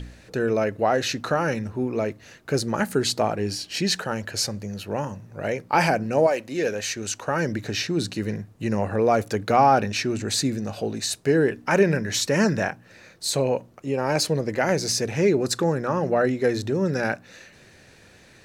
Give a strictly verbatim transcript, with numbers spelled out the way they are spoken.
They're like, why is she crying? Who, like, because my first thought is she's crying because something's wrong, right? I had no idea that she was crying because she was giving, you know, her life to God and she was receiving the Holy Spirit. I didn't understand that. So, you know, I asked one of the guys, I said, hey, what's going on? Why are you guys doing that?